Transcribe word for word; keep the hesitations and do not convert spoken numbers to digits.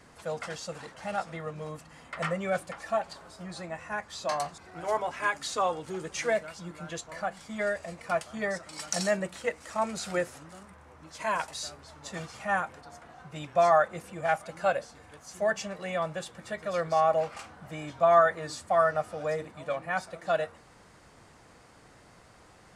filter so that it cannot be removed, and then you have to cut using a hacksaw. Normal hacksaw will do the trick. You can just cut here and cut here, and then the kit comes with caps to cap the bar if you have to cut it. Fortunately, on this particular model, the bar is far enough away that you don't have to cut it.